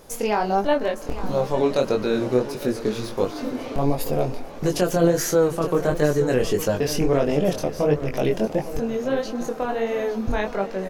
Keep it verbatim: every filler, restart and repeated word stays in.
La drept. La Facultatea de Educație Fizică și Sport. La masterand. De ce ați ales facultatea din Reșița? E singura din Reșița, pare de calitate. Sunt din zonă și mi se pare mai aproape.